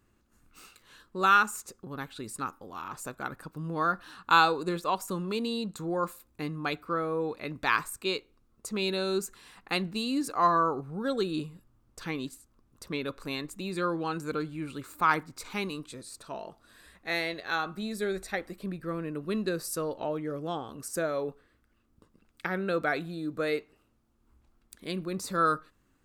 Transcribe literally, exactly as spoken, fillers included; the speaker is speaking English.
Last, well, actually, it's not the last. I've got a couple more. Uh, there's also mini, dwarf, and micro, and basket tomatoes. And these are really tiny tomato plants. These are ones that are usually five to ten inches tall. And um, these are the type that can be grown in a windowsill all year long. So I don't know about you, but in winter,